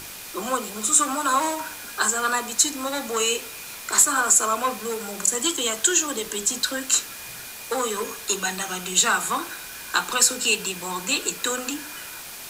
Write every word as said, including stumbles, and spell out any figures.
Omoni mosusu mona o azala na habitude moko boye asala sala mo blomo. C'est-à-dire qu'il y a toujours des petits trucs oyo et bandaka déjà avant après ce qui est débordé et tondi